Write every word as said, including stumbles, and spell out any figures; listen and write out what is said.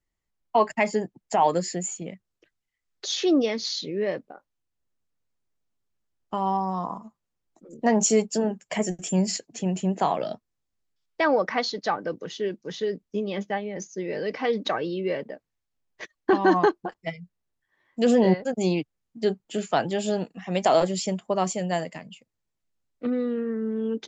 我开始找的实习。去年十月吧。哦，那你其实真的开始挺挺挺早了。但我开始找的不是不是今年三月四月的，开始找一月的。哦，OK，就是你自己就就反正就是还没找到，就先拖到现在的感觉。嗯，